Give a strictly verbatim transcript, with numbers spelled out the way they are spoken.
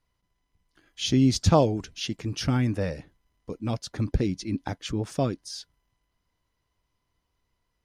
She is told she can train there, but not compete in actual fights.